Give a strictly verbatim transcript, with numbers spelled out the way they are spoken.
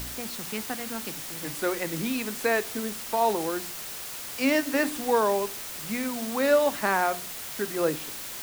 で処刑されるわけですよね。And so, and he even said to his followers, "In this world, you will have tribulation."